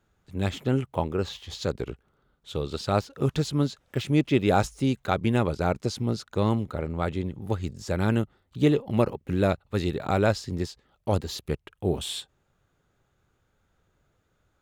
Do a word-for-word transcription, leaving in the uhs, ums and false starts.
National کانگریسٕچ صدر، سۅ ٲس زٕ ساس أٹھس منٛز کشمیرچہِ ریاستی کابینہ وزارتس منٛز کٲم کرن واجیٚنۍ وٲحد زنانہٕ ییٚلہِ عمر عبداللہ وزیر اعلیٰ سٕنٛدِس عہدس پٮ۪ٹھ اوس۔